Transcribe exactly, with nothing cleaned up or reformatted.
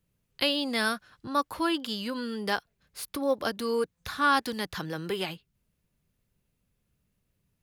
ꯑꯩꯅ ꯃꯈꯣꯏꯒꯤ ꯌꯨꯝꯗ ꯁ꯭ꯇꯣꯕ ꯑꯗꯨ ꯊꯥꯗꯨꯅ ꯊꯝꯂꯝꯕ ꯌꯥꯏ꯫